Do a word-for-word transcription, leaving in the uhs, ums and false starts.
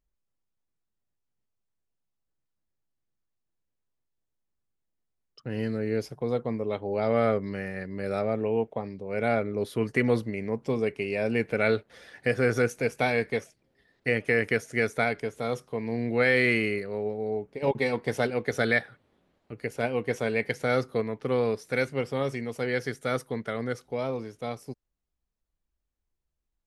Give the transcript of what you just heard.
Bueno, yo esa cosa cuando la jugaba me, me daba luego cuando eran los últimos minutos de que ya literal es, es este está que es- que, que, que, que está que estabas con un güey o, o que o que o que sale o que salía o que sa- o que salía que estabas con otros tres personas y no sabías si estabas contra un squad o si estabas